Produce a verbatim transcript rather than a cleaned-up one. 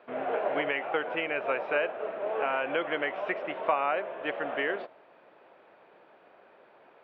We make thirteen, as I said. Uh, Nugna makes sixty-five different beers.